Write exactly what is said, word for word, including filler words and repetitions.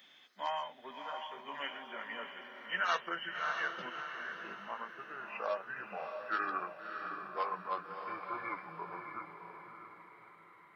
ما حدود هشتاد و دو میلیون جمعیت هستیم. این افزایش جمعیت مناطق شهری ما که در نزدیکی خیلی از مناطق